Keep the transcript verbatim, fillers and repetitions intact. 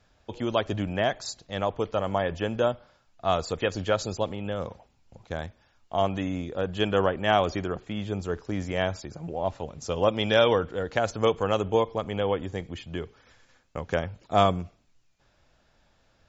you would like to do next, and I'll put that on my agenda. Uh, so if you have suggestions, let me know. Okay. On the agenda right now is either Ephesians or Ecclesiastes. I'm waffling. So let me know, or, or cast a vote for another book. Let me know what you think we should do. Okay. Um,